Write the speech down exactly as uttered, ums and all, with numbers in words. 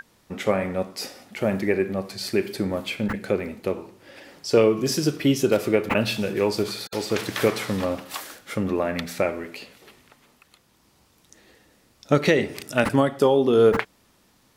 and trying not trying to get it not to slip too much when you're cutting it double. So this is a piece that I forgot to mention, that you also also have to cut from a, from the lining fabric. Okay, I've marked all the